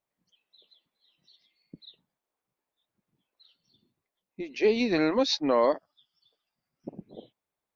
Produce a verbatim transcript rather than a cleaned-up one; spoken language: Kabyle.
Yeǧǧa-yi deg lmeṣnuɛ.